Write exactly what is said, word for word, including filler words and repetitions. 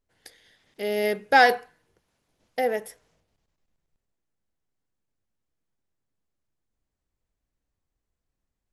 Ee, ben evet.